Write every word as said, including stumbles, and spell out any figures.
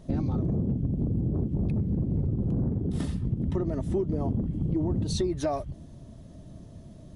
Ham out of them. Put them in a food mill. You work the seeds out.